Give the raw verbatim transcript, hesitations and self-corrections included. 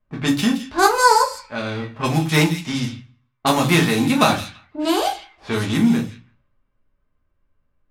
Peki? Pamuk. Ee, pamuk renk değil. Ama bir rengi var. Ne? Söyleyeyim mi?